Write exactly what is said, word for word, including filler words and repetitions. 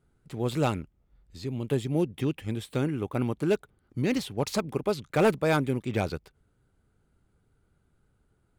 وۄزلان ز منتظمو دیت ہندوستٲنۍ لوٗکن متعلق میٲنس واٹس ایپ گروپس غلط بیان دنک اجازت۔